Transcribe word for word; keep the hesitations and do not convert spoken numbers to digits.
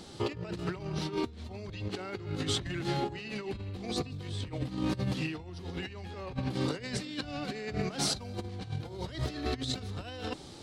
des pattes blanches qu'on dit un opuscule. Oui, nos constitutions, qui aujourd'hui encore président les maçons, auraient-ils dû se faire